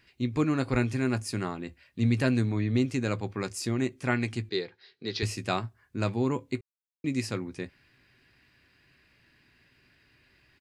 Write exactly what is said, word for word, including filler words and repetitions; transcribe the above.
Impone una quarantena nazionale, limitando i movimenti della popolazione tranne che per necessità, lavoro e questioni di salute.